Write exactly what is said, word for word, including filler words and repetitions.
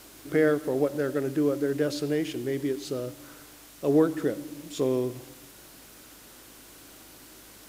prepare for what they're going to do at their destination. Maybe it's a, a work trip. So